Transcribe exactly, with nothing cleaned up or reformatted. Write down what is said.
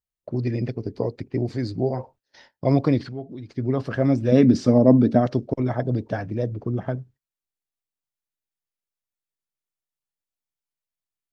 الكود اللي انت كنت بتقعد تكتبه في اسبوع، او ممكن يكتبوا يكتبوا لك في خمس دقائق بالثغرات بتاعته بكل حاجه، بالتعديلات بكل حاجه.